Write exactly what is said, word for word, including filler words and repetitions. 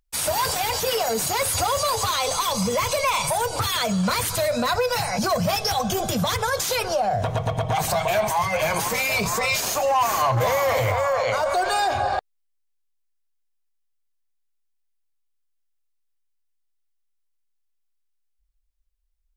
Phone Air Cisco Mobile of Leganes, owned by Master Mariner Eugenio Gintivano Junior Sa M R M C, si Suave. Ato na!